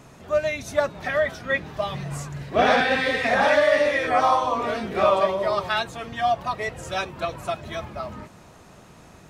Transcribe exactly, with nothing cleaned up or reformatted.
Bullies, you perish rig bums. Hey, hey, roll and go. Take your hands from your pockets and don't suck your thumb.